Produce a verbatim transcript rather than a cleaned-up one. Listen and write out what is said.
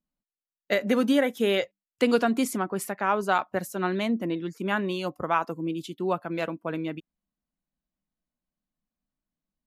Eh, devo dire che tengo tantissimo a questa causa personalmente. Negli ultimi anni io ho provato, come dici tu, a cambiare un po' le mie abitudini.